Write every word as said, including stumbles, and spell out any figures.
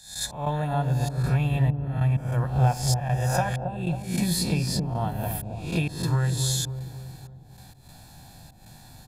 falling onto the green and going into the left side. It's actually two states in one. The states where it's